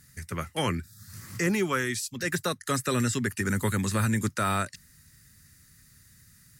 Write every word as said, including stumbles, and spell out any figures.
tehtävä. On. Anyways. Mutta eikö tämä ole myös tällainen subjektiivinen kokemus? Vähän niin kuin tämä